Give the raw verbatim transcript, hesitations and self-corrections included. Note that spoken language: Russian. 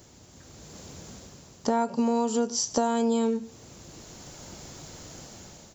так может станем